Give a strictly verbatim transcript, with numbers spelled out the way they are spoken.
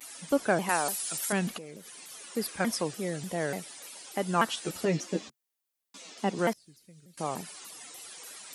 Look, I have a friend here, whose pencil here and there had notched the place that had rested his fingers off.